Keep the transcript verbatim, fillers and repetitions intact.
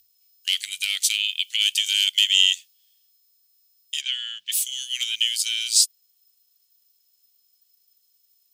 rocking the docks. I'll, I'll probably do that maybe either before one of the news is